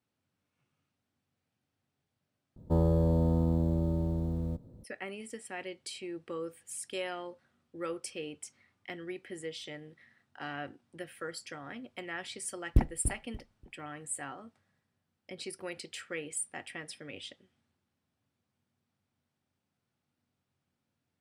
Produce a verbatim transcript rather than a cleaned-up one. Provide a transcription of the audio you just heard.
So Ennies decided to both scale, rotate, and reposition uh, the first drawing, and now she's selected the second drawing cell, and she's going to trace that transformation.